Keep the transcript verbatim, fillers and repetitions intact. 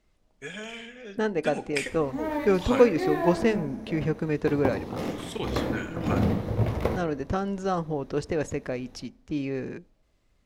ええ、なんでかっでもていうと、結構、いやはい。高いですよ。ごせんきゅうひゃくメートルぐらいあります。そうですよね。はい。なので、丹山峰としては世界一っていう